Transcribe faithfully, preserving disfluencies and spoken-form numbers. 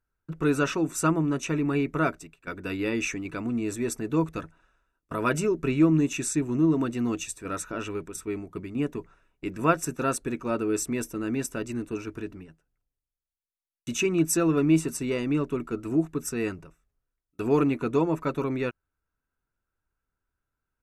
Это произошел в самом начале моей практики, когда я, еще никому неизвестный доктор, проводил приемные часы в унылом одиночестве, расхаживая по своему кабинету и двадцать раз перекладывая с места на место один и тот же предмет. В течение целого месяца я имел только двух пациентов. Дворника дома, в котором я